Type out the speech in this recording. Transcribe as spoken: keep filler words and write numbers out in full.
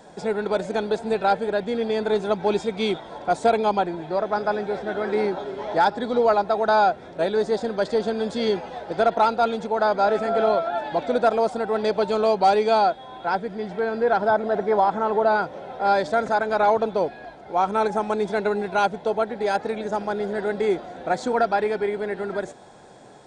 చేసినటువంటి పరిస్థితి కనిపిస్తుంది. ట్రాఫిక్ రద్దీని నియంత్రించడం పోలీసులకి కష్టంగా మారింది. దూర ప్రాంతాల నుంచి వస్తున్నటువంటి యాత్రికులు వాళ్ళంతా కూడా రైల్వే స్టేషన్, బస్ స్టేషన్ నుంచి ఇతర ప్రాంతాల నుంచి కూడా భారీ సంఖ్యలో భక్తులు తరలి వస్తున్నటువంటి నేపథ్యంలో భారీగా ట్రాఫిక్ నిలిచిపోయి ఉంది. రహదారుల మీదకి వాహనాలు కూడా ఇష్టానుసారంగా రావడంతో వాహనాలకు సంబంధించినటువంటి ట్రాఫిక్తో పాటు ఇటు యాత్రికులకు సంబంధించినటువంటి రష్ కూడా భారీగా పెరిగిపోయినటువంటి పరిస్థితి.